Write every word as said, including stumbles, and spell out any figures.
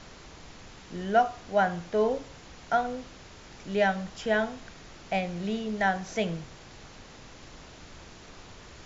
Loke Wan Tho, Ng Liang Chiang, and Li Nanxing.